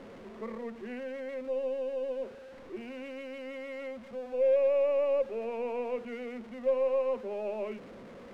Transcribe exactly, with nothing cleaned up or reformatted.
кручину и свободе святой.